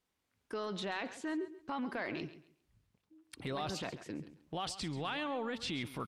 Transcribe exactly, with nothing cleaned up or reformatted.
Michael Jackson? Paul McCartney. He Michael lost Jackson. Lost to Lionel Richie for